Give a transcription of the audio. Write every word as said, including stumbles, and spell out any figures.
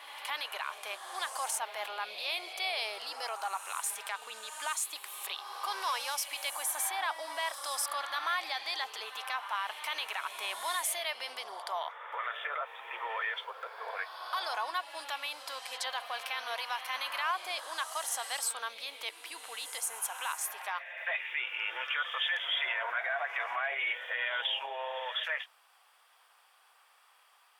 Canegrate, una corsa per l'ambiente libero dalla plastica, quindi plastic free. Con noi ospite questa sera Umberto Scordamaglia dell'Atletica Par Canegrate. Buonasera e benvenuto. Buonasera a tutti voi ascoltatori. Allora, un appuntamento che già da qualche anno arriva a Canegrate, una corsa verso un ambiente più pulito e senza plastica. Eh sì, in un certo senso sì, è una gara che ormai è al suo sesto